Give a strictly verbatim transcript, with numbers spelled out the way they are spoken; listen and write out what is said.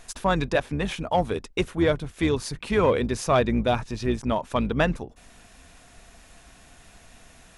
find a definition of it if we are to feel secure in deciding that it is not fundamental.